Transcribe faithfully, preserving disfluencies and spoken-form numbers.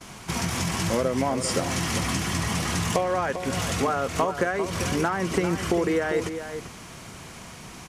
What a monster. All right, well, okay, nineteen forty-eight.